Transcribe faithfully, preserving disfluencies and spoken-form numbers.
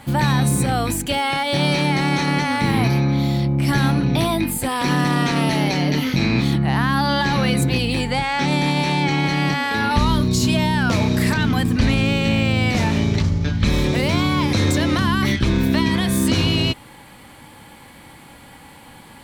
was so scared. Come inside, I'll always be there. Won't you come with me into my fantasy?